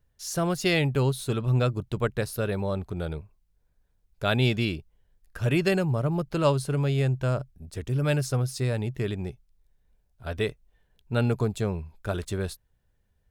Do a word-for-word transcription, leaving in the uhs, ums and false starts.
సమస్య ఏంటో సులభంగా గుర్తుపట్టేస్తారేమో అనుకున్నాను, కానీ ఇది ఖరీదైన మరమ్మతులు అవసరమయ్యేంత జటిలమైన సమస్యే అని తేలింది. అదే నన్ను కొంచెం కలచివేస్తోంది.